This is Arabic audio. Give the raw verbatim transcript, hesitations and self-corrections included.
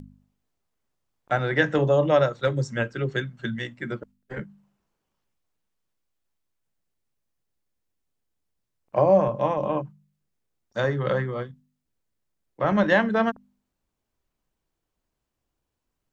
انا رجعت بدور له على افلام وسمعت له فيلم فيلمين كده. اه اه اه. ايوه ايوه ايوه. وعمل يا عم ده عمل.